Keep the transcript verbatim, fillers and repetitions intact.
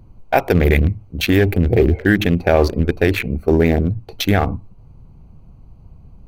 At the meeting, Jia conveyed Hu Jintao's invitation for Lian to Chiang.